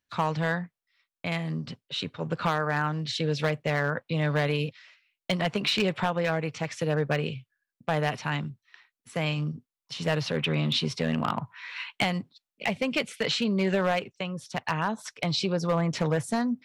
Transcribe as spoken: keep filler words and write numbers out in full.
called her and she pulled the car around. She was right there, you know, ready. And I think she had probably already texted everybody by that time saying she's out of surgery and she's doing well. And I think it's that she knew the right things to ask and she was willing to listen.